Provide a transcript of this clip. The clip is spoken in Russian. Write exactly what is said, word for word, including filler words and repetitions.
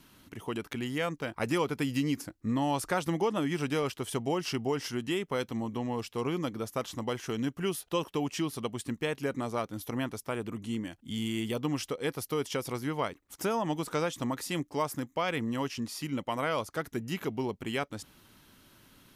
приходят клиенты, а делают это единицы. Но с каждым годом вижу дело, что все больше и больше людей, поэтому думаю, что рынок достаточно большой. Ну и плюс тот, кто учился, допустим, пять лет назад, инструменты стали другими. И я думаю, что это стоит сейчас развивать. В целом могу сказать, что Максим классный парень, мне очень сильно понравилось, как-то дико было приятно.